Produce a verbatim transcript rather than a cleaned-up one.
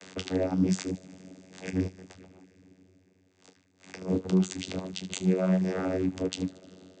što ja mislim. Akustična očekivanja i počet